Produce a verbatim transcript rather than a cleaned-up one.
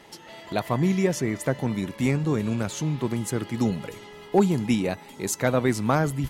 La familia se está convirtiendo en un asunto de incertidumbre. Hoy en día es cada vez más difícil